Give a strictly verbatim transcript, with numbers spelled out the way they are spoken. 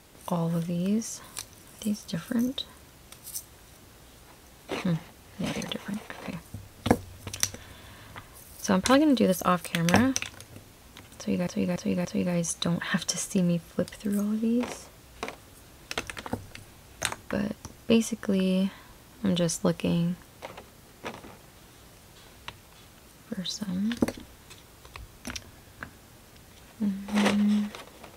all of these. Are these different? Hmm. Yeah, they're different. Okay. So I'm probably gonna do this off camera, so you guys, so you guys, so you guys, so you guys don't have to see me flip through all of these. But basically, I'm just looking for some. Mm-hmm.